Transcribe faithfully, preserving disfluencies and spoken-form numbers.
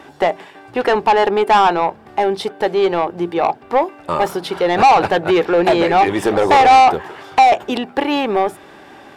Più che un palermitano è un cittadino di Pioppo, ah. questo ci tiene molto a dirlo Nino, eh beh, mi sembra però corretto. È il primo